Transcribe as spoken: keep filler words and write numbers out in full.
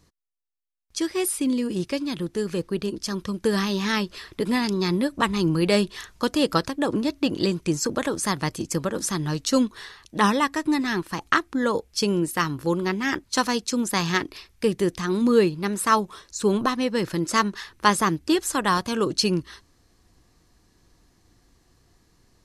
Trước hết xin lưu ý các nhà đầu tư về quy định trong thông tư hai mươi hai được Ngân hàng Nhà nước ban hành mới đây có thể có tác động nhất định lên tín dụng bất động sản và thị trường bất động sản nói chung. Đó là các ngân hàng phải áp lộ trình giảm vốn ngắn hạn cho vay chung dài hạn kể từ tháng mười năm sau xuống ba mươi bảy phần trăm và giảm tiếp sau đó theo lộ trình